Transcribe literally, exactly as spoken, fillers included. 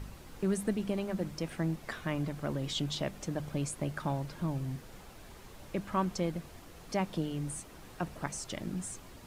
It was the beginning of a different kind of relationship to the place they called home. It prompted decades of questions.